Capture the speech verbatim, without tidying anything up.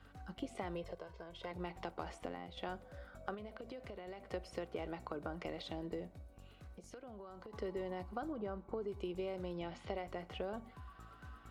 A kiszámíthatatlanság megtapasztalása, aminek a gyökere legtöbbször gyermekkorban keresendő. Egy szorongóan kötődőnek van ugyan pozitív élménye a szeretetről,